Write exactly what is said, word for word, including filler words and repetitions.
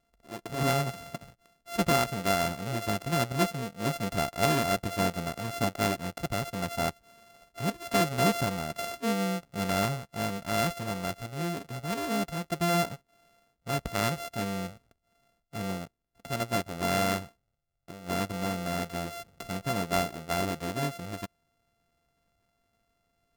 super awesome guy. And he's like, you know, I've been listening, listening to all your episodes and they're so great. And I keep asking myself, how do you guys know so much? Mm-hmm. You know? And I asked him, I'm like, have you, have I really talked about my past and, and kind of like where, where the more marriages came from, about why we do this? And he's like,